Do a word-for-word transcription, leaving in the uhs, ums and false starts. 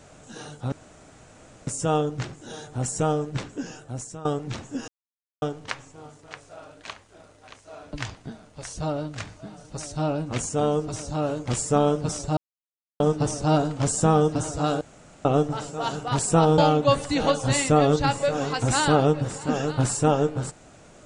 Hassan, Hassan, Hassan, Hassan, Hassan, Hassan, Hassan, Hassan, Hassan, Hassan, Hassan. حسن گفتی حسین امشب بگو حسن حسن حسن